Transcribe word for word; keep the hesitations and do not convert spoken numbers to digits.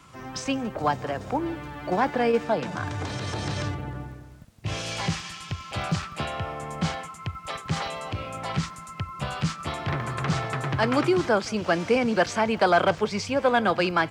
cinquanta-quatre punt quatre F M. En motiu del cinquantè aniversari de la reposició de la nova imatge